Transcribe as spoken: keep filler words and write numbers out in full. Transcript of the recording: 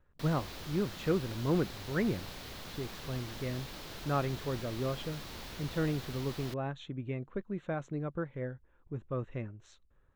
"Well, you have chosen a moment to bring him," she exclaimed again, nodding towards Alyosha, and turning to the looking glass she began quickly fastening up her hair with both hands.